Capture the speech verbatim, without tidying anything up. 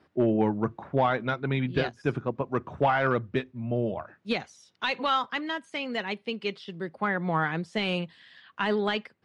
or require, not that maybe that's yes. difficult, but require a bit more. Yes. I Well, I'm not saying that I think it should require more. I'm saying I like